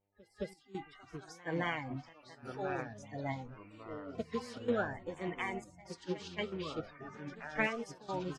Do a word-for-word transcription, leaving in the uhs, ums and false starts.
The pursuit seeks the land, forms the land. The pursuer is an ancestral shapeshifter who transforms